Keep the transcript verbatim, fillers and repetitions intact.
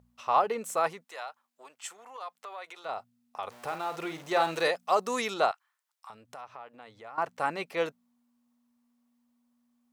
ಹಾಡಿನ್ ಸಾಹಿತ್ಯ ಒಂಚೂರೂ ಆಪ್ತವಾಗಿಲ್ಲ, ಅರ್ಥನಾದ್ರೂ ಇದ್ಯಾ ಅಂದ್ರೆ ಅದೂ ಇಲ್ಲ. ಅಂಥ ಹಾಡ್ನ ಯಾರ್ ತಾನೇ ಕೇಳ್